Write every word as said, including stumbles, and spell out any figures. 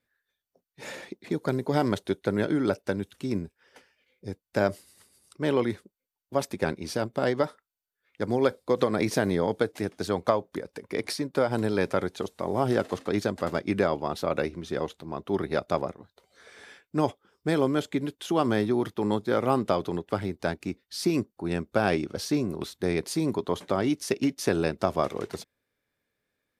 hiukan niin kuin hämmästyttänyt ja yllättänytkin, että meillä oli vastikään isänpäivä ja mulle kotona isäni jo opetti, että se on kauppiaiden keksintöä. Hänelle ei tarvitse ostaa lahjaa, koska isänpäivän idea on vaan saada ihmisiä ostamaan turhia tavaroita. No, meillä on myöskin nyt Suomeen juurtunut ja rantautunut vähintäänkin sinkkujen päivä, Singles Day, että sinkut ostaa itse itselleen tavaroita.